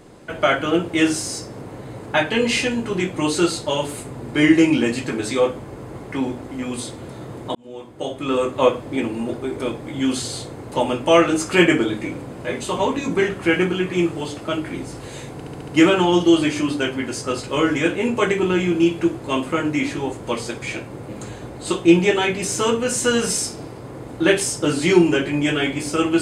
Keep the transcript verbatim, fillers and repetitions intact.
pattern is attention to the process of building legitimacy, or to use a more popular, or you know, uh, use common parlance, credibility, right? So how do you build credibility in host countries? Given all those issues that we discussed earlier, in particular, you need to confront the issue of perception. So Indian I T services, let's assume that Indian I T services